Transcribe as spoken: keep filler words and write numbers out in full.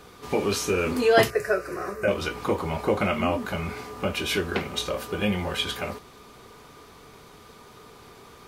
What was the... You like the Kokomo. That was it, Kokomo. Coconut milk and a bunch of sugar and stuff. But anymore it's just kind of...